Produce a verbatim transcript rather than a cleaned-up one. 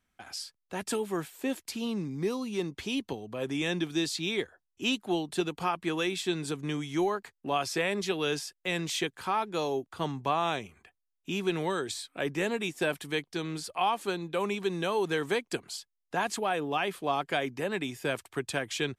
That's over fifteen million people by the end of this year, equal to the populations of New York, Los Angeles, and Chicago combined. Even worse, identity theft victims often don't even know they're victims. That's why LifeLock Identity Theft Protection